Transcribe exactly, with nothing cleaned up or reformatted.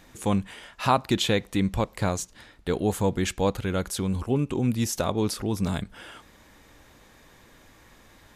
von Hart gecheckt, dem Podcast der O V B Sportredaktion rund um die Star Bulls Rosenheim.